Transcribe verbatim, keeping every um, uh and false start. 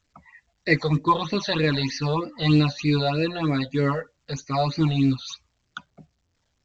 El concurso se realizó en la ciudad de Nueva York, Estados Unidos.